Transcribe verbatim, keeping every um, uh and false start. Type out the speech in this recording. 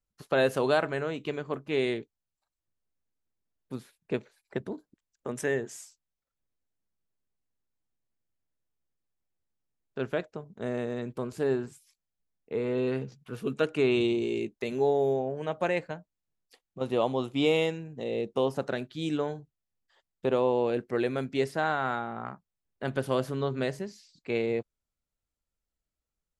pues para desahogarme, ¿no? Y qué mejor que, pues, que, que tú. Entonces, perfecto. Eh, entonces, eh, resulta que tengo una pareja, nos llevamos bien, eh, todo está tranquilo, pero el problema empieza, empezó hace unos meses, que